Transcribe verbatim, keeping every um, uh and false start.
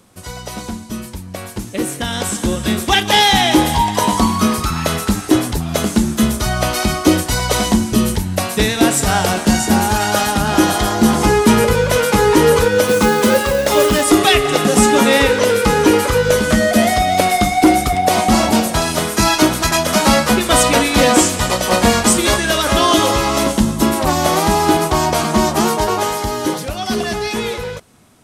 Estás con el fuerte. Te vas a casar. Por respeto estás con él. ¿Qué más querías? Sí, te daba todo. Yo lo aprendí.